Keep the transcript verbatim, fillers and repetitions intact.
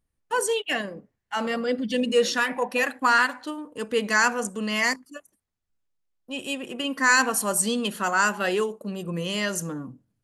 Sozinha. A minha mãe podia me deixar em qualquer quarto, eu pegava as bonecas e, e- e brincava sozinha e falava eu comigo mesma.